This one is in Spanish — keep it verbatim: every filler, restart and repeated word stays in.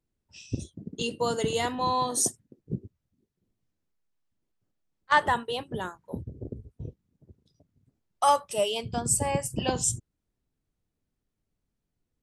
Y podríamos, ah, también blanco. Ok, entonces los